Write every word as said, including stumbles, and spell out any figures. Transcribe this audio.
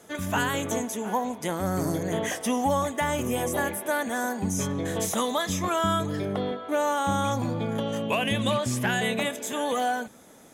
Fighting to hold on, to hold ideas that's done us. So much wrong, wrong, but it must I give to us.